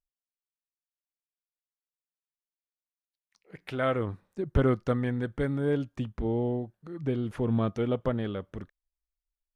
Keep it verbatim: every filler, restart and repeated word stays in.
Claro, eh, pero también depende del tipo, del formato de la panela, porque